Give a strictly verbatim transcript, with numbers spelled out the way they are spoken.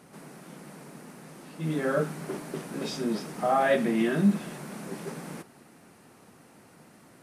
Here, this is I band.